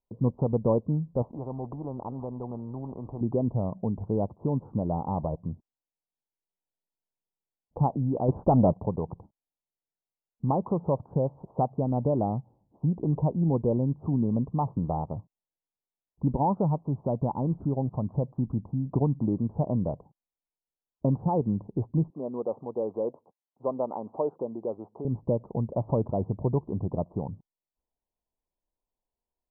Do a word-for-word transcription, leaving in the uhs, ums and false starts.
Nutzer bedeuten, dass ihre mobilen Anwendungen nun intelligenter und reaktionsschneller arbeiten. K I als Standardprodukt. Microsoft-Chef Satya Nadella sieht in K I-Modellen zunehmend Massenware. Die Branche hat sich seit der Einführung von ChatGPT grundlegend verändert. Entscheidend ist nicht mehr nur das Modell selbst, sondern ein vollständiger Systemstack und erfolgreiche Produktintegration.